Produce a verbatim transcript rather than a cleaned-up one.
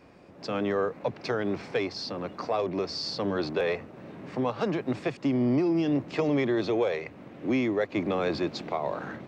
It's on your upturned face on a cloudless summer's day. From one hundred fifty million kilometers away, we recognize its power.